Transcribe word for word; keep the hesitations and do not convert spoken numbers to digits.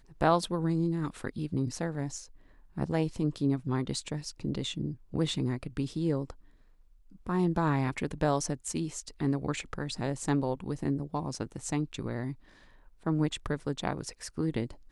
The bells were ringing out for evening service. I lay thinking of my distressed condition, wishing I could be healed. By and by, after the bells had ceased and the worshippers had assembled within the walls of the sanctuary, from which privilege I was excluded,